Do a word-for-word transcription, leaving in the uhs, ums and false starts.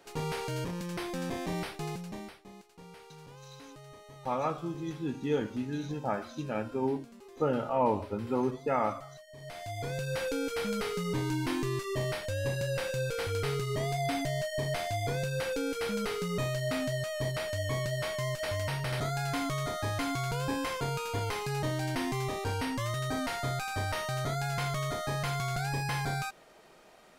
塔拉苏西是吉尔吉斯斯坦西南州份奥什州下